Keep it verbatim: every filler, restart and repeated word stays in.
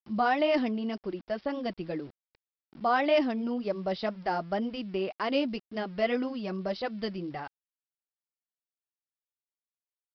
ಬಾಳೆಹಣ್ಣಿನ ಕುರಿತ ಸಂಗತಿಗಳು. ಬಾಳೆಹಣ್ಣು ಎಂಬ ಶಬ್ದ ಬಂದಿದ್ದೇ ಅರೇಬಿಕ್‌ನ ಬೆರಳು ಎಂಬ ಶಬ್ದದಿಂದ.